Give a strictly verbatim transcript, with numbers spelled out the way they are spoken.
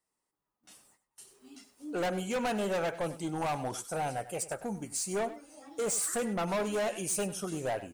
La millor manera de continuar mostrant aquesta convicció és fent memòria i sent solidari.